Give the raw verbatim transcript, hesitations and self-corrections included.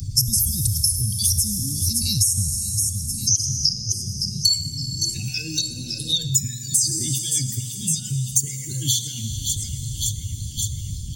Bis freitags um achtzehn Uhr im Ersten. Hallo und herzlich willkommen am Telestammtisch.